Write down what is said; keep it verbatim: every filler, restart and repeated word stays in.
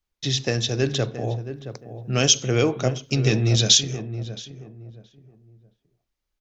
L'existència del Japó no es preveu cap indemnització.